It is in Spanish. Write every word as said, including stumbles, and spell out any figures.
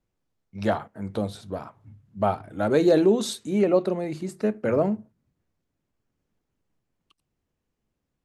Ya, entonces va, va. La Bella Luz y el otro me dijiste, perdón.